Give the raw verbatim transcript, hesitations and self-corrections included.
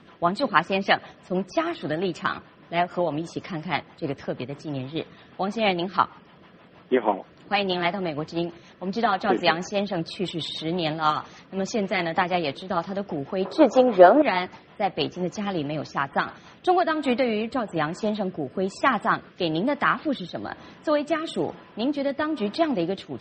王志华先生从家属的立场来和我们一起看看这个特别的纪念日。王先生您好。你好。欢迎您来到美国之音。我们知道赵紫阳先生去世十年了啊，那么现在呢，大家也知道他的骨灰至今仍然在北京的家里没有下葬。中国当局对于赵紫阳先生骨灰下葬给您的答复是什么？作为家属，您觉得当局这样的一个处